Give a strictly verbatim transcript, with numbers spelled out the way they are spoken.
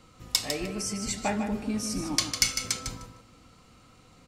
Aí vocês espalham um pouquinho assim, ó.